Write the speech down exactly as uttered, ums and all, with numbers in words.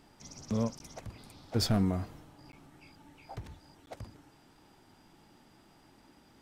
So, das haben wir.